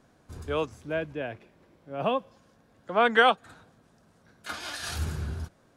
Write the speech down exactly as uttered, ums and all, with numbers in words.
The old sled deck. Oh, come on, girl.